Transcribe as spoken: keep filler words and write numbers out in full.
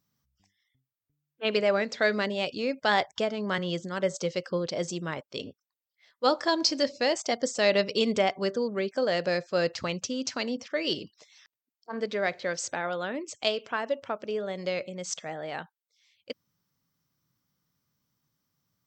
Maybe they won't throw money at you, but getting money is not as difficult as you might think. Welcome to the first episode of In Debt with Ulrika Lerbo for twenty twenty-three. I'm the Director of Sparrow Loans, a private property lender in Australia.